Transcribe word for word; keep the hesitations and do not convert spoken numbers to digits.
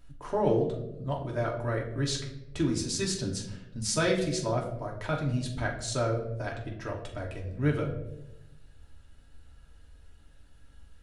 crawled, not without great risk, to his assistance and saved his life by cutting his pack so that it dropped back in the river.